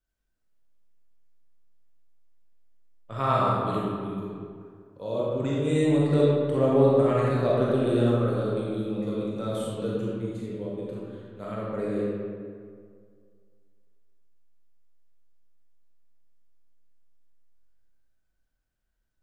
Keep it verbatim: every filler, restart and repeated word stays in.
हाँ बिल्कुल बिल्कुल। और पुरी में मतलब थोड़ा बहुत नहाने के कपड़े तो ले जाना पड़ेगा, क्योंकि मतलब इतना सुंदर जो बीच है वहाँ पे तो नहाना पड़ेगा ही।